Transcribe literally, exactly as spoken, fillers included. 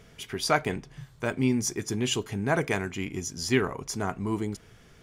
per second, that means its initial kinetic energy is zero. It's not moving.